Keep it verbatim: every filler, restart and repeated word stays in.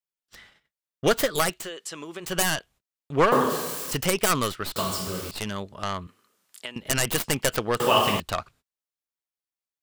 What's it like to, to move into that world, to take on those responsibilities, you know? Um, and, and I just think that's a worthwhile thing to talk about.